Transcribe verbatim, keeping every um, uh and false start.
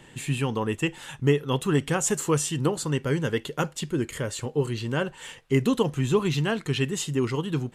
diffusion dans l'été, mais dans tous les cas, cette fois-ci, non, c'en est pas une, avec un petit peu de création originale, et d'autant plus originale que j'ai décidé aujourd'hui de vous